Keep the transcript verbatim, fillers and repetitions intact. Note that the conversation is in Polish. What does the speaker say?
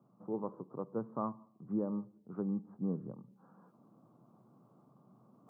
słowa Sokratesa: wiem, że nic nie wiem.